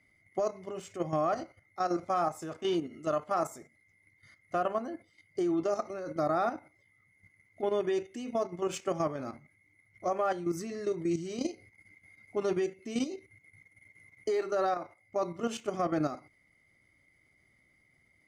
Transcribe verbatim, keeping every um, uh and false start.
পথভ্রষ্ট হয় আল ফাসিকিন, যারা ফাসিক। তার মানে এই উদাহরণের দ্বারা কোনো ব্যক্তি পথভ্রষ্ট হবে না। ওমা ইউজিল্লু বিহি, কোনো ব্যক্তি এর দ্বারা পথভ্রষ্ট হবে না।